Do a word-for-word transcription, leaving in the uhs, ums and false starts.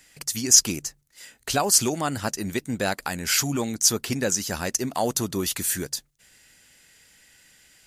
Wie es geht. Klaus Lohmann hat in Wittenberg eine Schulung zur Kindersicherheit im Auto durchgeführt.